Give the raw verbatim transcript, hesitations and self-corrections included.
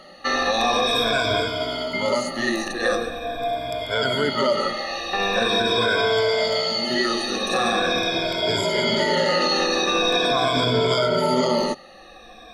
Must be together. Every brother, everywhere, feels the time is in the air. Common blood flows.